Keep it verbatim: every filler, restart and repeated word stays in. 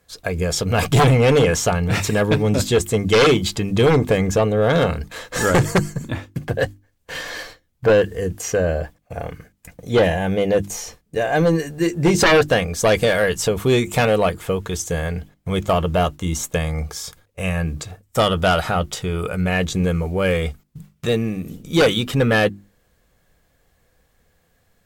I guess I'm not getting any assignments, and everyone's just engaged in doing things on their own. Right. but, but it's, uh, um, yeah, I mean, it's, I mean, th- these are things like, all right, so if we kind of like focused in and we thought about these things and thought about how to imagine them away, then, yeah, you can imagine